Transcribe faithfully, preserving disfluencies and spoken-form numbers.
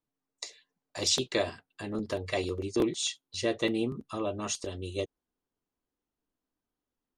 Així que, en un tancar i obrir d'ulls, ja tenim a la nostra amigueta.